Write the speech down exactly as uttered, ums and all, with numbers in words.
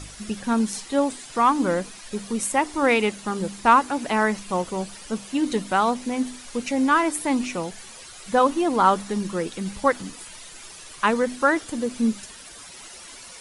becomes still stronger if we separate it from the thought of Aristotle a few developments which are not essential, though he allowed them great importance. I refer to the